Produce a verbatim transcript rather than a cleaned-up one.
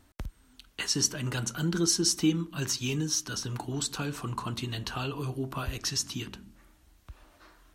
Es ist ein ganz anderes System als jenes, das im Großteil von Kontinentaleuropa existiert.